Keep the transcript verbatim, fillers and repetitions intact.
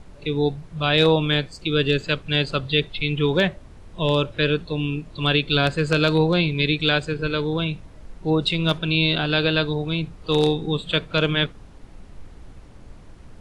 कि वो bio maths की वजह से अपने सब्जेक्ट चेंज हो गए और फिर तुम तुम्हारी क्लासेस अलग हो गई, मेरी क्लासेस अलग हो गई, कोचिंग अपनी अलग अलग हो गई, तो उस चक्कर में